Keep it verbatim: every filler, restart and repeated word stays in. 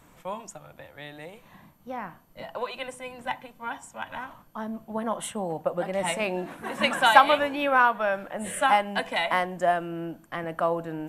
perform some of it, really. Yeah. yeah. What are you going to sing exactly for us right now? Um, we're not sure, but we're okay. going to sing some of the new album and so, and okay. and um, and a golden